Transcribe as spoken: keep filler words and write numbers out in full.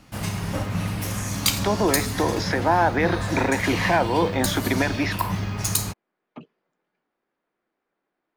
Todo esto se va a ver reflejado en su primer disco.